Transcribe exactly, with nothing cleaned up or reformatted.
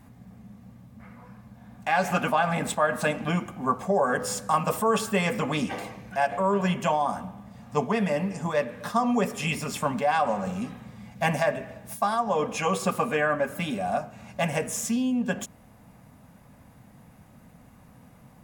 As the divinely inspired Saint Luke reports, on the first day of the week, at early dawn, the women who had come with Jesus from Galilee and had followed Joseph of Arimathea and had seen the